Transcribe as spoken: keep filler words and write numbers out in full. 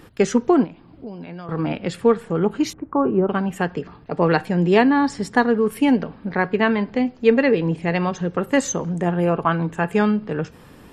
que supone un enorme esfuerzo logístico y organizativo. La población diana se está reduciendo rápidamente y en breve iniciaremos el proceso de reorganización de los